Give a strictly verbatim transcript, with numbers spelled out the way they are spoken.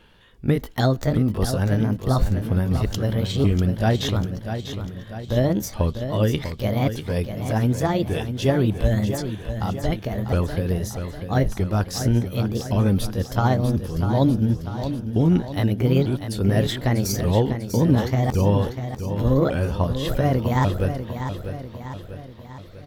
Mit Eltern, die einen entlassen von einem Hitler-Regime in Deutschland. Burns hat euch gerettet wegen seiner Seite. Jerry Burns, ein Bäcker, welcher ist aufgewachsen in die ärmsten Teilen von London und emigriert zunächst nach Israel und nachher, wo er hat schwer gearbeitet.